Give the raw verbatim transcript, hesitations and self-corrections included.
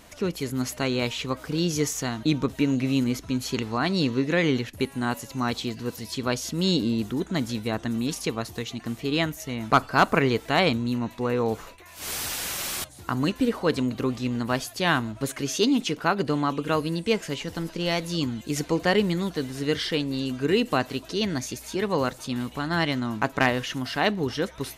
из настоящего кризиса, ибо пингвины из Пенсильвании выиграли лишь пятнадцать матчей из двадцати восьми и идут на девятом месте в Восточной конференции, пока пролетая мимо плей-офф. А мы переходим к другим новостям. В воскресенье Чикаго дома обыграл Виннипег со счетом три один. И за полторы минуты до завершения игры Патрик Кейн ассистировал Артемию Панарину, отправившему шайбу уже в пустые